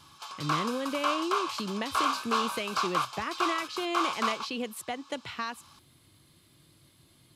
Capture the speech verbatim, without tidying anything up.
And then one day, she messaged me saying she was back in action and that she had spent the past